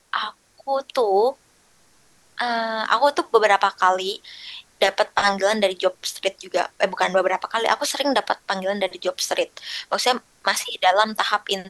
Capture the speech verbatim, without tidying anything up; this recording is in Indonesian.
Aku tuh, eh, aku tuh beberapa kali dapat panggilan dari job street juga. Eh bukan beberapa kali, aku sering dapat panggilan dari job street. Maksudnya masih dalam tahap